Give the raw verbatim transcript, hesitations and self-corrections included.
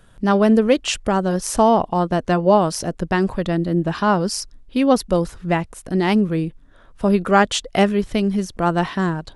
Now when the rich brother saw all that there was at the banquet and in the house, he was both vexed and angry, for he grudged everything his brother had.